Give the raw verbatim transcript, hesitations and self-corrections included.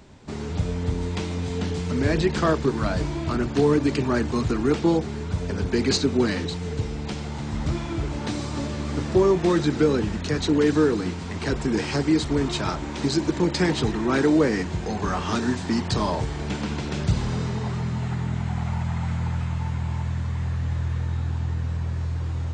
A magic carpet ride on a board that can ride both a ripple and the biggest of waves. The foil board's ability to catch a wave early and cut through the heaviest wind chop gives it the potential to ride a wave over a hundred feet tall.